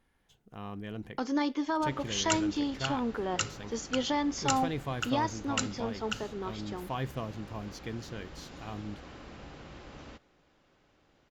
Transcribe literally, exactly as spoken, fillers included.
Odnajdywała go wszędzie i ciągle, ze zwierzęcą, jasno widzącą pewnością.